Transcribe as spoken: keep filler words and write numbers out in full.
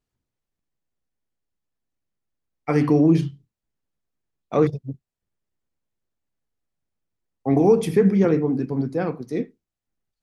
Haricots rouges. Ah oui. En gros, tu fais bouillir les pommes, des pommes de terre à côté.